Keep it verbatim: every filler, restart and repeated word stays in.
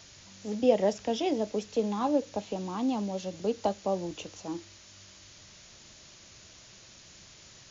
Сбер, расскажи, запусти навык кофемания, может быть так получится.